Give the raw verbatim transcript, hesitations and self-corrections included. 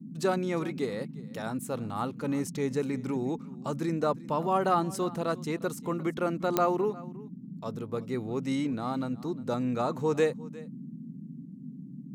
ಜಾನಿ ಅವ್ರಿಗೆ ಕ್ಯಾನ್ಸರ್ ನಾಲ್ಕನೇ ಸ್ಟೇಜಲ್ಲಿದ್ರೂ ಅದ್ರಿಂದ ಪವಾಡ ಅನ್ಸೋ ಥರ ಚೇತರ್ಸ್ಕೊಂಡ್ಬಿಟ್ರಂತಲ್ಲ ಅವ್ರು. ಅದ್ರ್ ಬಗ್ಗೆ ಓದಿ ನಾನಂತೂ ದಂಗಾಗ್ ಹೋದೆ.